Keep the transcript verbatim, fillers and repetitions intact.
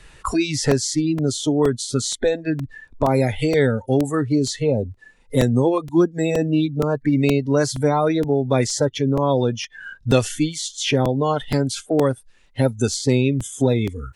Cleese has seen the sword suspended by a hair over his head, and though a good man need not be made less valuable by such a knowledge, the feast shall not henceforth have the same flavor.